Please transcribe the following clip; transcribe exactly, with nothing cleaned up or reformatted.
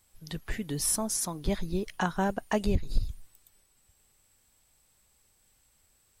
de plus de cinq cents guerriers arabes aguerris.